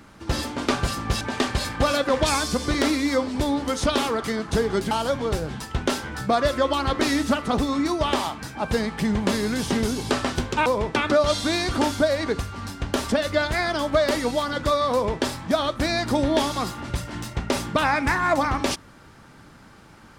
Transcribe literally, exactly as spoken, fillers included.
Well, if you want to be a movie star, I can't take a Hollywood. But if you want to be just who you are, I think you really should. Oh, I'm your vehicle, baby. Take you anywhere you want to go. Your vehicle woman. By now I'm